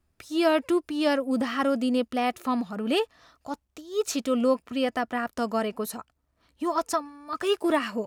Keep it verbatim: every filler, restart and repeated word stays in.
Peer to peer उधारो दिने प्लेटफर्महरूले कति छिटो लोकप्रियता प्राप्त गरेको छ, यो अचम्मकै कुरा हो।